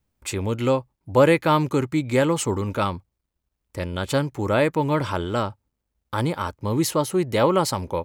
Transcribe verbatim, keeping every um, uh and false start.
चिमदलो बरें काम करपी गेलो सोडून काम, तेन्नाच्यान पुराय पंगड हाल्ला आनी आत्मविस्वासूय देंवला सामको.